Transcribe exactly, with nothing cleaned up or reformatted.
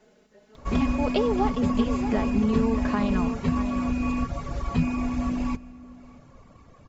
Info, eh, what is this like new kind of